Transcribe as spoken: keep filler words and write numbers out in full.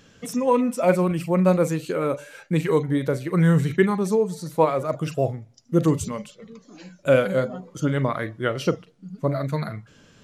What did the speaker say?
uns, also nicht wundern, dass ich äh, nicht irgendwie, dass ich unhöflich bin oder so. Das ist vorher also abgesprochen. Wir duzen uns. Äh, äh, schon immer, eigentlich. Ja, das stimmt. Von Anfang an.